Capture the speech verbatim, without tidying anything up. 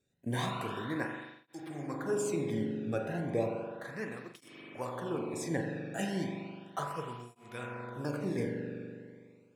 ꯅꯍꯥꯛꯀ ꯂꯣꯏꯅꯅ ꯎꯄꯨ ꯃꯈꯜꯁꯤꯡꯒꯤ ꯃꯇꯥꯡꯗ ꯈꯟꯅꯅꯕꯒꯤ ꯋꯥꯈꯜꯂꯣꯟ ꯑꯁꯤꯅ ꯑꯩ ꯑꯐꯕ ꯃꯑꯣꯡꯗ ꯉꯛꯍꯜꯂꯦ꯫